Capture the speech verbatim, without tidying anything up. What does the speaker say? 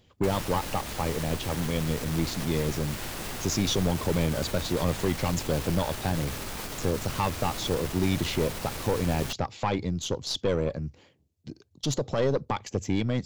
We have lacked that fighting edge, haven't we, in, the, in recent years? And to see someone come in, especially on a free transfer for not a penny, to, to have that sort of leadership, that cutting edge, that fighting sort of spirit, and just a player that backs the teammates